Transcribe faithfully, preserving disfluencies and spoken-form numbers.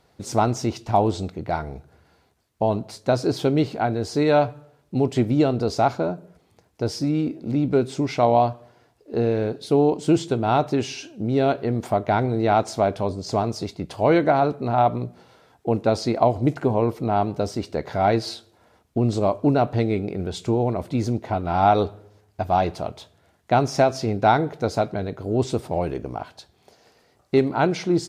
zwanzigtausend gegangen. Und das ist für mich eine sehr motivierende Sache, dass Sie, liebe Zuschauer, so systematisch mir im vergangenen Jahr zweitausendzwanzig die Treue gehalten haben und dass Sie auch mitgeholfen haben, dass sich der Kreis unserer unabhängigen Investoren auf diesem Kanal erweitert. Ganz herzlichen Dank, das hat mir eine große Freude gemacht. Im Anschluss